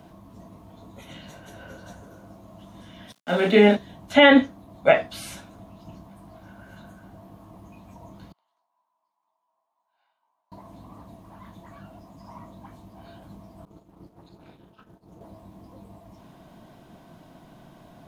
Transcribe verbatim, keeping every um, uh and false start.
And we're doing ten reps.